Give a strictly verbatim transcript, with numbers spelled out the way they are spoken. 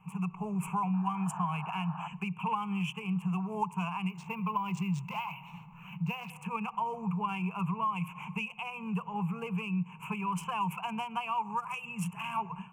to the pool from one side and be plunged into the water, and it symbolises death. Death to an old way of life, the end of living for yourself, and then they are raised out